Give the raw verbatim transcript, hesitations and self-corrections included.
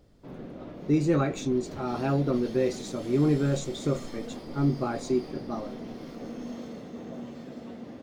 These elections are held on the basis of universal suffrage and by secret ballot.